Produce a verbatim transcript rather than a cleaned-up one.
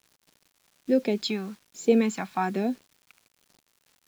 Look at you, same as your father.